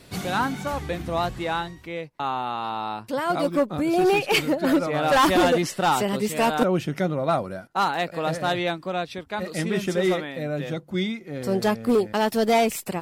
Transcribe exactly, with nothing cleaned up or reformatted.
Speranza, ben trovati anche a Claudio, Claudio Coppini. Ah, sì, sì, sì, si, era, si era distratto. Si era distratto. Stavo cercando la laurea. Ah, ecco, eh, la stavi ancora cercando. E eh, invece lei era già qui. Eh, Sono già qui, alla tua destra.